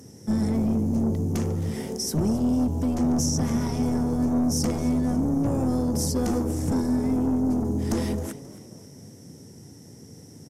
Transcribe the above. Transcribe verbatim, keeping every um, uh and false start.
Sweeping silence in a world so fine.